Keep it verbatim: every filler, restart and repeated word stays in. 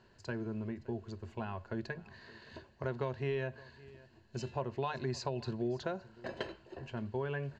stay within the meatball because of the flour coating. What I've got here is a pot of lightly salted water, which I'm boiling.